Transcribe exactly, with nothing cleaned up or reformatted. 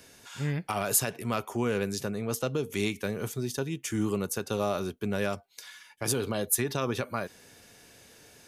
Mhm. Aber ist halt immer cool, wenn sich dann irgendwas da bewegt, dann öffnen sich da die Türen et cetera. Also ich bin da ja, ich weiß nicht, ob ich mal erzählt habe, ich habe mal